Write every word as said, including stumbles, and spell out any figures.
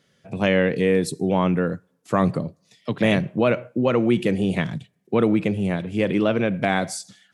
player is Wander Franco. Okay. Man, what, what a weekend he had. What a weekend he had. He had eleven at-bats,